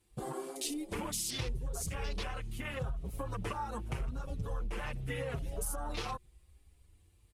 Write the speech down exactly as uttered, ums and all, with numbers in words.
Keep pushing, like I ain't gotta care. I'm from the bottom, I'm never going back there. It's only up.